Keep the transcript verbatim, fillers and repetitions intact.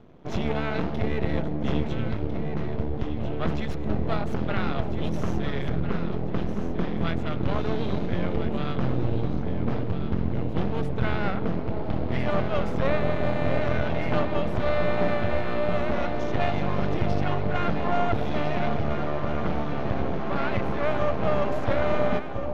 Tinha querer pedir umas desculpas pra você, mas agora o meu amor eu vou mostrar. E eu vou ser, e eu vou ser cheio de chão pra você, mas eu vou ser.